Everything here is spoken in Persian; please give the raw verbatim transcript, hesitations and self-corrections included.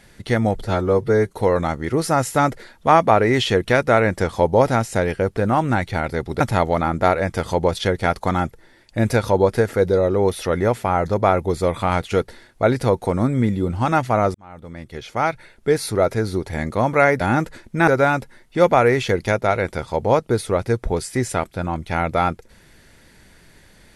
که مبتلا به کرونا ویروس هستند و برای شرکت در انتخابات از طریق اقدام نکرده بودند توانند در انتخابات شرکت کنند. انتخابات فدرال استرالیا فردا برگزار خواهد شد، ولی تا کنون میلیون ها نفر از مردم این کشور به صورت زود هنگام رای دادند، ندادند یا برای شرکت در انتخابات به صورت پستی ثبت نام کردند.